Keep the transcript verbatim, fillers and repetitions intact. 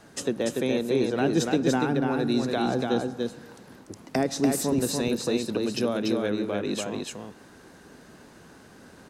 that that fan is. And I just think that I'm one of these guys that's actually from the same place that the majority of everybody is from.